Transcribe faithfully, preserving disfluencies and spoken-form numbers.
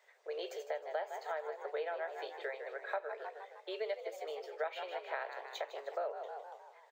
We need to spend less time with the weight on our feet during the recovery, even if this means rushing the cat and checking the boat.